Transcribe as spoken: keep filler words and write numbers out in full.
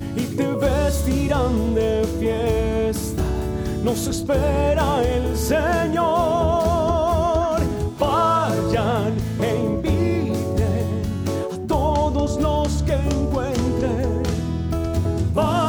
y te vestirán de fiesta. Nos espera el Señor. Vayan e inviten a todos los que encuentren.